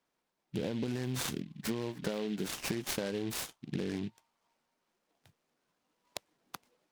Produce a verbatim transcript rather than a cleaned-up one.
The ambulance drove down the street, sirens blaring.